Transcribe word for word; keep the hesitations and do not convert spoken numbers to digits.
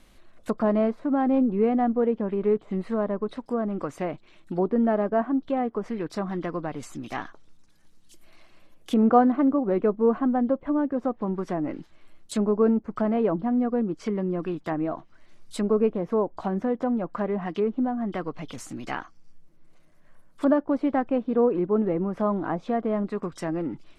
북한의 수많은 유엔 안보리 결의를 준수하라고 촉구하는 것에 모든 나라가 함께할 것을 요청한다고 말했습니다. 김건 한국 외교부 한반도 평화교섭 본부장은 중국은 북한에 영향력을 미칠 능력이 있다며 중국이 계속 건설적 역할을 하길 희망한다고 밝혔습니다. 후나코시 다케히로 일본 외무성 아시아 대양주 국장은